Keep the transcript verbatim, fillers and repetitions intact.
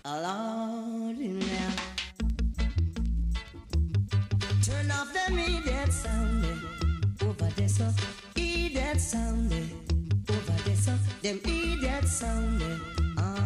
Lord, now turn off them idiot sound over there, so idiot sound over there, so them idiot sound.